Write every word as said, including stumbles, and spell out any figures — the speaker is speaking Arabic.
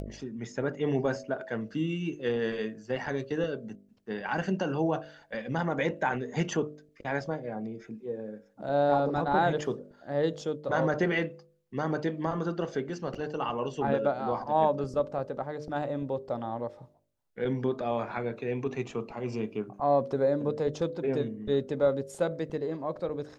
مش مش ثبات ايمو بس، لا كان في آه، زي حاجه كده بت... آه، عارف انت اللي هو آه، مهما بعدت عن هيد شوت، في حاجه اسمها يعني في ال- آه، آه بعد ما انا الهاكر هيد عارف. شوت. هيد شوت مهما اه تبعد، مهما تب... مهما تضرب في الجسم هتلاقي طلع على راسه ب- هيبقى لوحدك اه انت. بالظبط، هتبقى حاجه اسمها انبوت، انا اعرفها. انبوت او حاجه كده، انبوت هيد شوت، حاجه زي كده. اه بتبقى انبوت هيد شوت، بت... أم، بتبقى بتثبت الايم اكتر،